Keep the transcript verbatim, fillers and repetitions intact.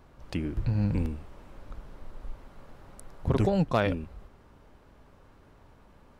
っていう、うんうん、これ今回、うん、